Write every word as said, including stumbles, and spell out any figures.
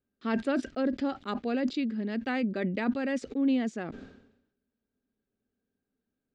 हाचोच अर्थ आपोलाची घनताय गड्ड्या परस उणी आसा.